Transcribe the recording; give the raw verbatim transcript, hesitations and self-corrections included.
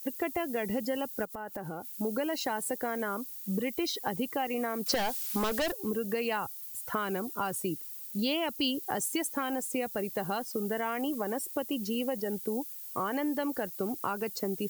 मर्कटगढजलप्रपातः मुगलशासकानां British अधिकारिणां च मगर् मृगया स्थानम् आसीत्, ये अपि अस्य स्थानस्य परितः सुन्दराणि वनस्पतिजीवजन्तु आनन्दं कर्तुम् आगच्छन्ति